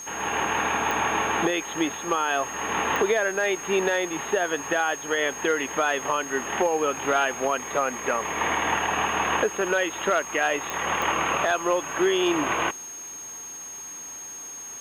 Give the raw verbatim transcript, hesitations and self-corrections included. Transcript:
Makes me smile. We got a nineteen ninety-seven Dodge Ram thirty-five hundred four-wheel drive one-ton dump. It's a nice truck, guys. Emerald green